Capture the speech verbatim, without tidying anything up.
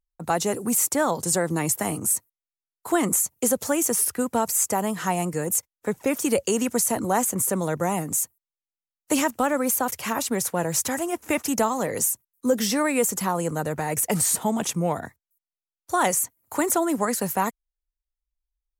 a budget, we still deserve nice things. Quince is a place to scoop up stunning high-end goods for fifty to eighty percent less than similar brands. They have buttery soft cashmere sweaters starting at fifty dollars, luxurious Italian leather bags, and so much more. Plus, Quince only works with factories.